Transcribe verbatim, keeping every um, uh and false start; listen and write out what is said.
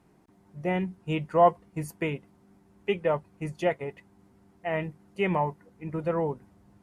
Then he dropped his spade, picked up his jacket, and came out into the road.